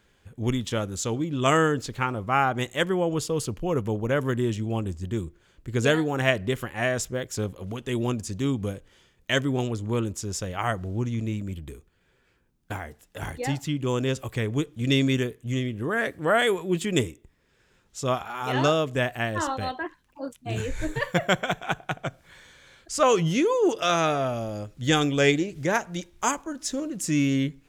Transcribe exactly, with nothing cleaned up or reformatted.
with each other. So we learned to kind of vibe, and everyone was so supportive of whatever it is you wanted to do, because yeah. everyone had different aspects of, of what they wanted to do, but everyone was willing to say, all right, well, what do you need me to do? All right, all right, yeah. T T doing this. Okay, what you need me to, you need me to direct, right? What, what you need? So I yep. love that aspect. Oh, that's okay. So you, uh, young lady, got the opportunity